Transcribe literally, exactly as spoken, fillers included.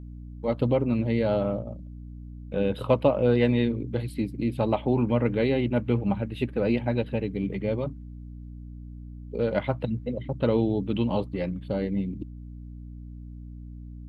واعتبرنا ان هي آه، خطأ، آه، يعني بحيث يس- يصلحوه المرة الجاية، ينبهوا ما حدش يكتب اي حاجة خارج الإجابة، آه، حتى حتى لو بدون قصد يعني، فيعني